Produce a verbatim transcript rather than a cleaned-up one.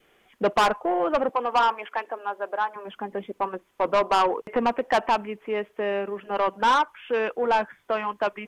do parku. Zaproponowałam mieszkańcom na zebraniu, mieszkańcom się pomysł spodobał. Tematyka tablic jest różnorodna. Przy ulach stoją tablice